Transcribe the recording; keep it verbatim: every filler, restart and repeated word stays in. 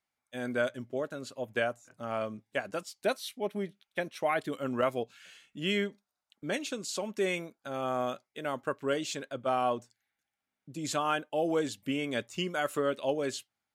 and the importance of that. Um, yeah, that's that's what we can try to unravel. You mentioned something uh, in our preparation about design always being a team effort, always